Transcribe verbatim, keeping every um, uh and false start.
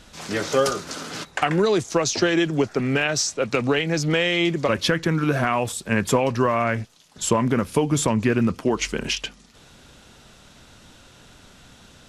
Yes, sir. I'm really frustrated with the mess that the rain has made, but I checked under the house and it's all dry, so I'm going to focus on getting the porch finished.